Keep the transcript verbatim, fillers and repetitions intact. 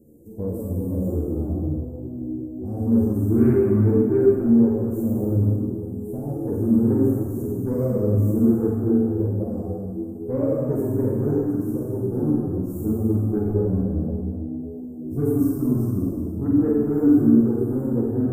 Jesus Cristo,